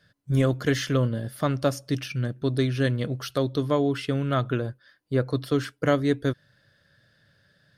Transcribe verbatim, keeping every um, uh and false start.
"Nieokreślone, fantastyczne podejrzenie ukształtowało się nagle, jako coś prawie pewnego."